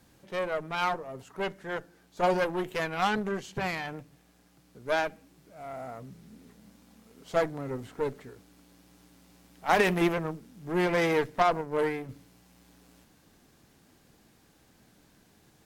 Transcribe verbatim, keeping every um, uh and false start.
amount of Scripture so that we can understand that uh, segment of Scripture. I didn't even really, it's probably